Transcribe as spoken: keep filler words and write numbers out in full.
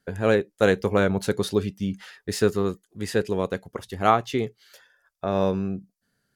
hele, tady tohle je moc jako složitý vysvětl, vysvětlovat jako prostě hráči. Um,